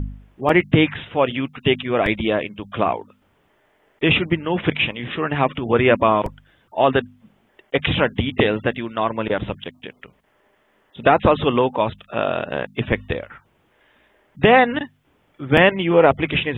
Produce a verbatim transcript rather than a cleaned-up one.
what it takes for you to take your idea into cloud. There should be no friction. You shouldn't have to worry about all the extra details that you normally are subjected to. So that's also low cost uh, effect there. Then when your application is